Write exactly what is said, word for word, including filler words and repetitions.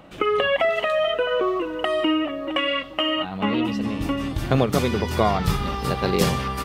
มันไม่มีเสน่ห์ทั้งหมดก็เป็นอุปกรณ์แล้วก็เลี้ยว